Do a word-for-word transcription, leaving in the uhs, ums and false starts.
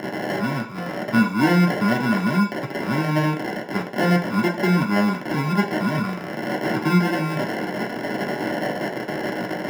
이 유형이 변화되면 다음에는 몇 번 반복되는 유형을 또 해석하면 그 정도는